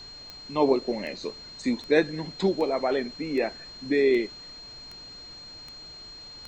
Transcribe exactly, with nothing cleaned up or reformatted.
no voy con eso. Si usted no tuvo la valentía de